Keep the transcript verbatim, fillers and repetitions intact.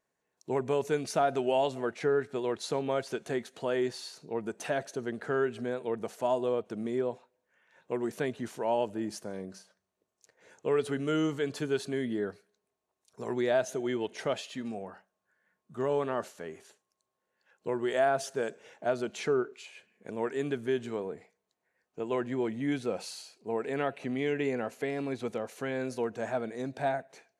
Lord, both inside the walls of our church, but Lord, so much that takes place. Lord, the text of encouragement, Lord, the follow-up, the meal. Lord, we thank you for all of these things. Lord, as we move into this new year, Lord, we ask that we will trust you more, grow in our faith. Lord, we ask that as a church, and Lord, individually, that Lord, you will use us, Lord, in our community, in our families, with our friends, Lord, to have an impact